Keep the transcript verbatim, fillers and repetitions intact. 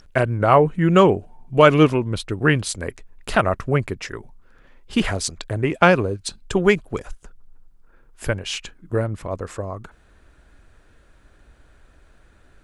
And now you know why little Mister Greensnake cannot wink at you. He hasn't any eyelids to wink with," finished Grandfather Frog.